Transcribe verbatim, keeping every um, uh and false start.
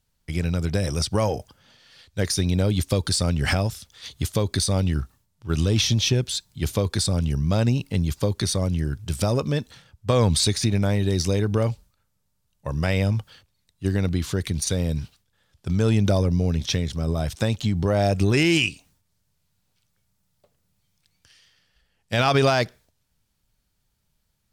Again, another day. Let's roll. Next thing you know, you focus on your health. You focus on your relationships. You focus on your money, and you focus on your development. Boom, sixty to ninety days later, bro, or ma'am, you're going to be freaking saying, the million dollar morning changed my life. Thank you, Brad Lee. And I'll be like,